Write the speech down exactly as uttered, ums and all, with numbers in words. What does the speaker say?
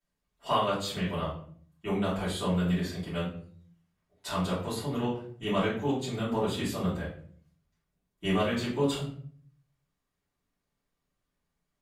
화가 치밀거나 용납할 수 없는 일이 생기면 잠자코 손으로 이마를 꾹 짚는 버릇이 있었는데 이마를 짚고 천...